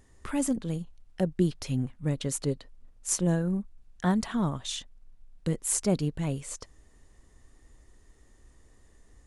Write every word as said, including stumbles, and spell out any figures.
Presently a beating registered, slow and harsh, but steady-paced.